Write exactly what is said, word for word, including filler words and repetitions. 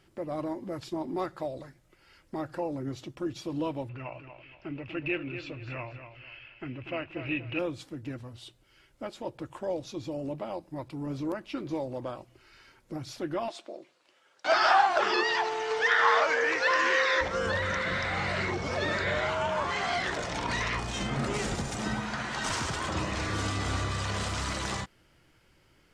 But I don't, that's not my calling. My calling is to preach the love of God and the forgiveness of God and the fact that he does forgive us. That's what the cross is all about, what the resurrection's all about. That's the gospel.